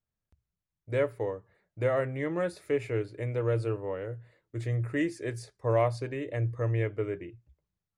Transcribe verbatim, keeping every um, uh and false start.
Therefore, there are numerous fissures in the reservoir which increase its porosity and permeability.